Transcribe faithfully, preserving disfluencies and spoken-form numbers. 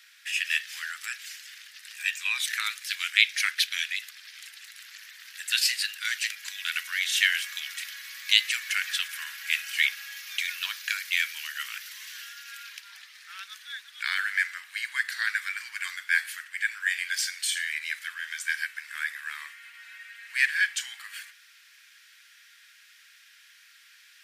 Jeanette Moirova. At last count, there were eight trucks burning. And this is an urgent call and a very serious call to get your trucks off from N three. Do not go near Moirova. I remember we were kind of a little bit on the back foot. We didn't really listen to any of the rumours that had been going around. We had heard talk of